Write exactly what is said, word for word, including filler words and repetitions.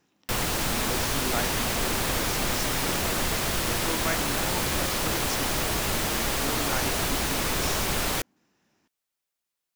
provide more